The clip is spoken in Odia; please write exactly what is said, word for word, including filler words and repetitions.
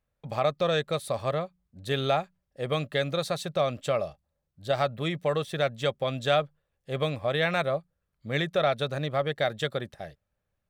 ଭାରତର ଏକ ସହର, ଜିଲ୍ଲା ଏବଂ କେନ୍ଦ୍ରଶାସିତ ଅଞ୍ଚଳ ଯାହା ଦୁଇ ପଡ଼ୋଶୀ ରାଜ୍ୟ ପଞ୍ଜାବ ଏବଂ ହରିୟାଣାର ମିଳିତ ରାଜଧାନୀ ଭାବେ କାର୍ଯ୍ୟ କରିଥାଏ ।